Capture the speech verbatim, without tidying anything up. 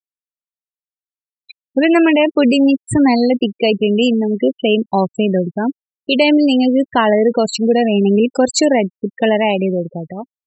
അപ്പോൾ നമ്മുടെ pudding mix നല്ല തിക്കായിട്ടുണ്ട്. ഇനി നമുക്ക് ഫ്ലെയിം ഓഫ് ചെയ്ത് കൊടുക്കാം. ഈ ടൈമിൽ നിങ്ങൾക്ക് കളർ കുറച്ചും കൂടെ വേണമെങ്കിൽ കുറച്ച് റെഡ് ഫുഡ് കളർ ആഡ് ചെയ്ത് കൊടുക്കാം കേട്ടോ.